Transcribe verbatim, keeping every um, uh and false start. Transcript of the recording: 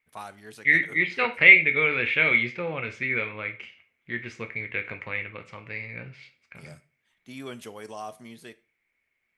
five years ago. You're, you're still paying to go to the show. You still want to see them. Like, you're just looking to complain about something, I guess. Kinda... Yeah. Do you enjoy live music?